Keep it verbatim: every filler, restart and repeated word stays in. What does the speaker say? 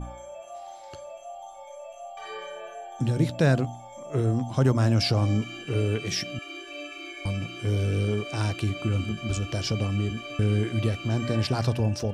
Ugye a Richter ö, hagyományosan ö, és ö, áll ki különböző társadalmi ö, ügyek mentén, és láthatóan